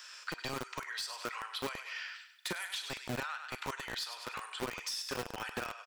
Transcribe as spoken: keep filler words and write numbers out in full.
could do to put yourself in harm's way, to actually not be putting yourself in harm's way and still wind up